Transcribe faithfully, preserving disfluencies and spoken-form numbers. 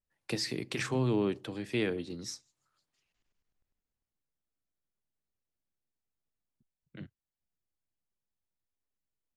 Qu'est-ce que, quel choix euh, t'aurais fait, euh, Yanis? Hmm.